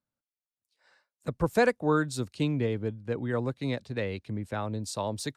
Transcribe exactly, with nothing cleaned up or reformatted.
The prophetic words of King David that we are looking at today can be found in Psalm